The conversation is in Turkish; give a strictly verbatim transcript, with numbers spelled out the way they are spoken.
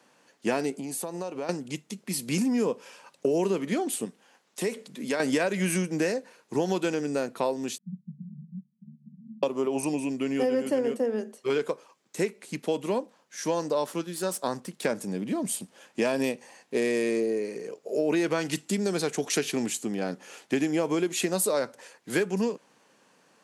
Yani insanlar ben gittik biz bilmiyor. Orada biliyor musun? Tek yani yeryüzünde Roma döneminden kalmış böyle uzun uzun dönüyor evet, dönüyor evet, dönüyor. Evet. Böyle tek hipodrom şu anda Afrodizyas antik kentinde biliyor musun? Yani e, oraya ben gittiğimde mesela çok şaşırmıştım yani. Dedim ya böyle bir şey nasıl ayak ve bunu